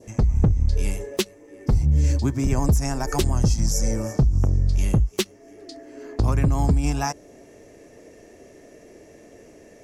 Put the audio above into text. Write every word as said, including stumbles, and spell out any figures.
Yeah. We be on ten like I'm one shit zero. Yeah. Holding on me like